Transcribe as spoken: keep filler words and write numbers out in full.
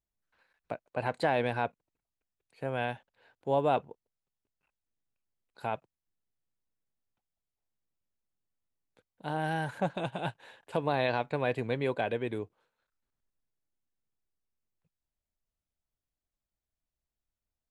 ประประทับใจไหมครับใช่ไหมเพราะว่าแบบครับอ่าทำไมครับทำไมถึงไม่มีโอกาสได้ไปดู